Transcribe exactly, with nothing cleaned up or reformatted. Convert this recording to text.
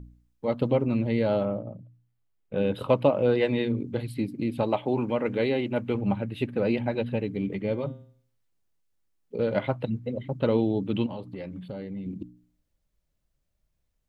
واعتبرنا ان هي آه، خطأ، آه، يعني بحيث يس- يصلحوه المرة الجاية، ينبهوا ما حدش يكتب أي حاجة خارج الإجابة، آه، حتى حتى لو بدون قصد يعني، فيعني